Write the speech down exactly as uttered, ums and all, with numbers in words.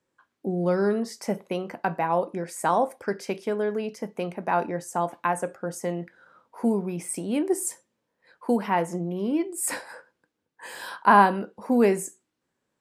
learned to think about yourself, particularly to think about yourself as a person who receives, who has needs, um, who is